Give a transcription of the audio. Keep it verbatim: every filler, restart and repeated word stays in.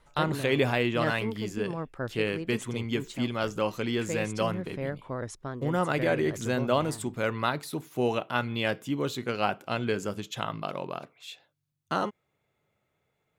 من خیلی هیجان انگیزه که بتونیم یه فیلم از داخل یه زندان ببینیم. اونم اگر یک زندان سوپرمکس و فوق امنیتی باشه که قطعاً لذتش چند برابر میشه. اما